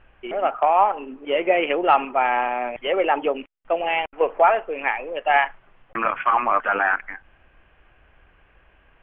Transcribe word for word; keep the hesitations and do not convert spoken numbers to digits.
Rất là khó, dễ gây hiểu lầm và dễ bị lạm dụng. Công an vượt quá cái quyền hạn của người ta. Em là Phong ở Đà Lạt.